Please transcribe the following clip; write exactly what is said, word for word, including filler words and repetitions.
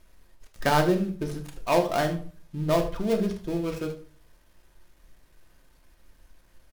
Garin besitzt auch ein naturhistorisches